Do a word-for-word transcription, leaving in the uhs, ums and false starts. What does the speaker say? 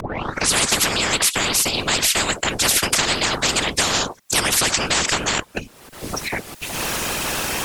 As reflected from your experience that you might share with them just from kind of now being an adult, yeah, reflecting back on that. Okay.